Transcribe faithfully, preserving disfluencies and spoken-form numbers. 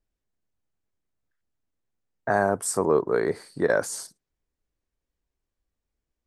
Absolutely. Yes.